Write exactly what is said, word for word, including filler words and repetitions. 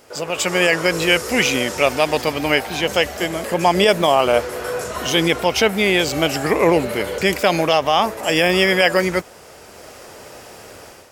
Zobaczymy, jak będzie później, prawda, bo to będą jakieś efekty. No, tylko mam jedno, ale że niepotrzebnie jest mecz rugby. Piękna murawa, a ja nie wiem, jak oni będą